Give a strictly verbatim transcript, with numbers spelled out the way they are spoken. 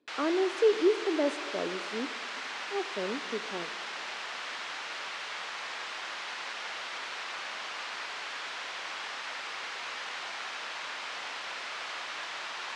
Honesty is the best policy, often he thought.